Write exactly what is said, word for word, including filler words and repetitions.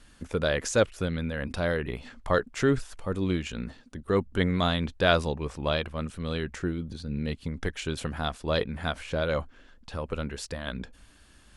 that I accept them in their entirety, part truth, part illusion, the groping mind dazzled with light of unfamiliar truths and making pictures from half light and half shadow to help it understand.